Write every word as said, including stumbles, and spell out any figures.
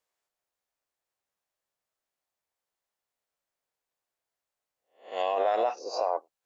لا لحظة صعبة.